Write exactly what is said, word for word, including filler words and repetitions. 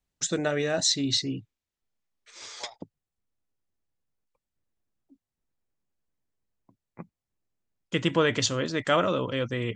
Justo en Navidad, sí, sí. ¿Qué tipo de queso es? ¿De cabra o de, o de